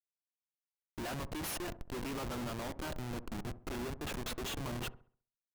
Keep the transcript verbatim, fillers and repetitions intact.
La notizia deriva da una nota in motivo presente sul stesso manoscritto.